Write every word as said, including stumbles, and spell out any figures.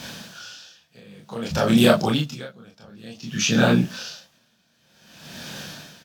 eh, con estabilidad política, con estabilidad institucional.